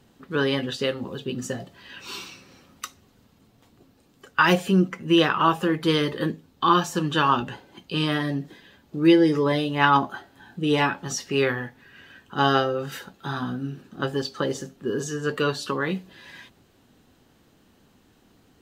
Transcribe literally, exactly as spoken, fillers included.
really understand what was being said. I think the author did an awesome job in really laying out the atmosphere of um, of this place. This is a ghost story.